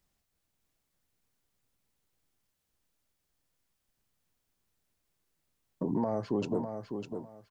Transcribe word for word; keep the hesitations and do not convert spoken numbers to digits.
ما اعرفوش بقى.